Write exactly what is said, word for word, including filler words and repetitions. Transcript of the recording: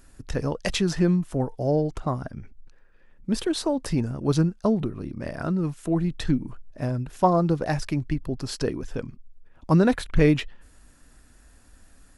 The tale etches him for all time. Mister Salteena was an elderly man of forty-two, and fond of asking people to stay with him. On the next page,